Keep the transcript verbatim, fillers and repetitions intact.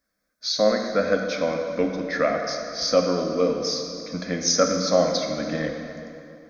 Sonic the Hedgehog vocal tracks, Several Wills, contains seven songs from the game.